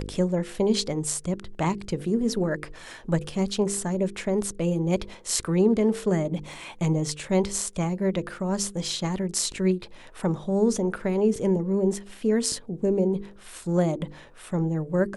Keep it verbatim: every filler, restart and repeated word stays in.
Killer finished and stepped back to view his work, but catching sight of Trent's bayonet, screamed and fled, and as Trent staggered across the shattered street, from holes and crannies in the ruins, fierce women fled from their work